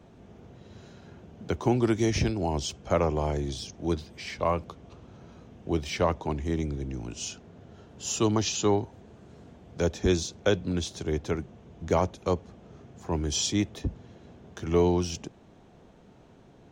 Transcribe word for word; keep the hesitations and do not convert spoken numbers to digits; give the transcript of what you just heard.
The congregation was paralyzed with shock, with shock on hearing the news, so much so that his administrator got up from his seat, closed